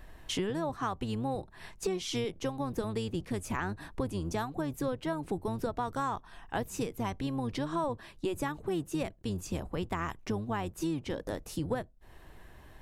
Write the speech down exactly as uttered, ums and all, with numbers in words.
十六号闭幕。届时，中共总理李克强不仅将会做政府工作报告，而且在闭幕之后也将会见并且回答中外记者的提问。